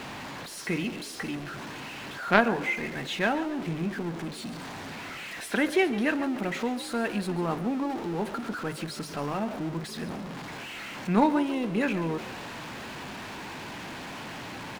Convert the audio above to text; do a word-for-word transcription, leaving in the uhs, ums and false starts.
Скрип-скрип. Хорошее начало великого пути. Стратег Герман прошелся из угла в угол, ловко подхватив со стола кубок с вином. Новое бежевое